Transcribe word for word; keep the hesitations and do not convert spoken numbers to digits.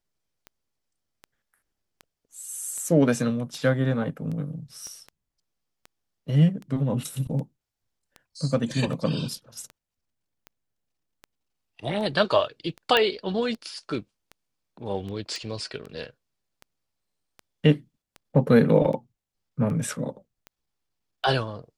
そうですね。持ち上げれないと思います。え、どうなんですか？なんかできるのかな、もしかして。えー、なんか、いっぱい思いつくは思いつきますけどね。え、例えば、何ですか？あ、でも、